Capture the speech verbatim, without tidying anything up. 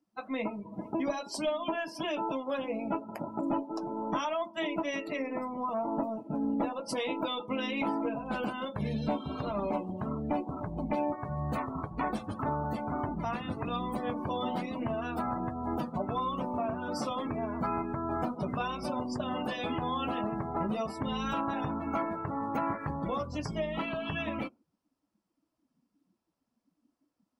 Me, you have slowly slipped away. I don't think that anyone would ever take the place that I love you. Oh. I am longing for you now. I wanna find some now, to find some Sunday morning and your smile. Won't you stay a little?